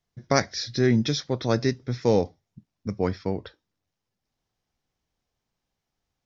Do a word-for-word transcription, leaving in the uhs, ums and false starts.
Back to doing just what I did before, the boy thought.